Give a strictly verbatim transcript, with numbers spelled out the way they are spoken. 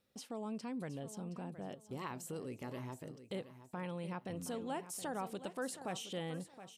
For a long time, Brenda, so I'm glad that... Yeah, absolutely. Got to happen. It finally happened. So let's start off with the first question.